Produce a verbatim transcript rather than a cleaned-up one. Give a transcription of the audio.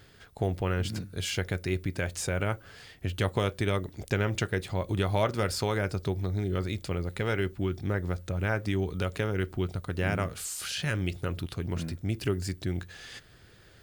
komponenseket épít egyszerre, és gyakorlatilag te nem csak egy, ugye a hardware szolgáltatóknak mindig az, itt van ez a keverőpult, megvette a rádió, de a keverőpultnak a gyára mm. semmit nem tud, hogy most mm. itt mit rögzítünk.